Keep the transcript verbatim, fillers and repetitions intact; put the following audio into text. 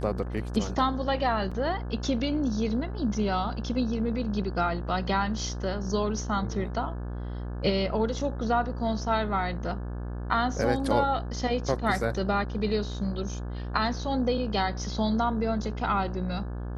hattadır büyük ihtimalle. İstanbul'a geldi. iki bin yirmi miydi ya? iki bin yirmi bir gibi galiba gelmişti Zorlu Center'da. Ee, orada çok güzel bir konser verdi. En Evet, sonda o şey çok güzel. çıkarttı, belki biliyorsundur. En son değil gerçi, sondan bir önceki albümü.